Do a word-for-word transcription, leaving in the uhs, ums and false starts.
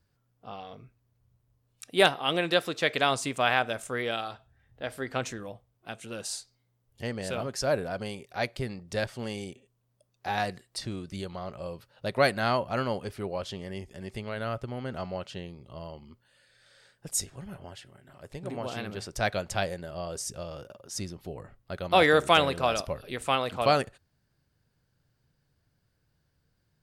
Um, yeah, I'm gonna definitely check it out and see if I have that free uh that free country roll after this. Hey man, so. I'm excited. I mean, I can definitely add to the amount of like right now. I don't know if you're watching any anything right now at the moment. I'm watching. Um, let's see, what am I watching right now? I think I'm watching just Attack on Titan, uh, uh, season four. Like I'm. Oh, you're finally caught up. Part. You're finally caught finally, up.